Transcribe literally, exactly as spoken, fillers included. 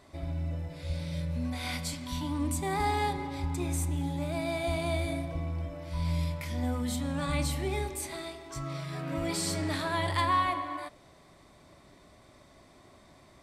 Magic Kingdom, Disneyland. Close your eyes real tight, wishing hard I